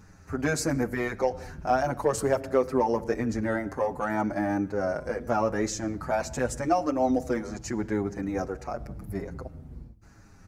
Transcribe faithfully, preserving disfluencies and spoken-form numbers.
producing the vehicle, uh, and of course we have to go through all of the engineering program and uh, validation, crash testing, all the normal things that you would do with any other type of vehicle.